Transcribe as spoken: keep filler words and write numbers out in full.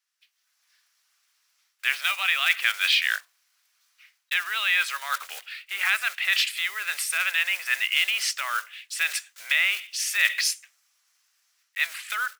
There's nobody like him this year. It really is remarkable. He hasn't pitched fewer than seven innings in any start since May sixth. In